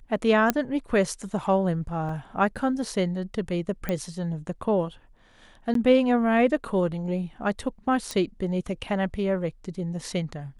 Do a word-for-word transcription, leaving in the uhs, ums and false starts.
At the ardent request of the whole empire, I condescended to be the president of the court, and being arrayed accordingly, I took my seat beneath a canopy erected in the centre.